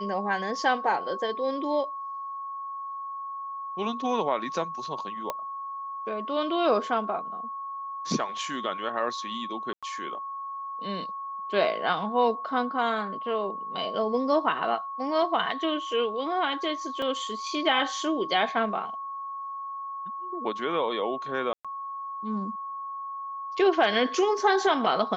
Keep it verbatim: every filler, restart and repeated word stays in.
的话能上榜的在多伦多。多伦多的话离咱不算很远。对，多伦多有上榜的。想去感觉还是随意都可以去的。嗯，对，然后看看就没了温哥华了。温哥华就是温哥华这次就十七家、十五家上榜了。我觉得也 OK 的。嗯，就反正中餐上榜的很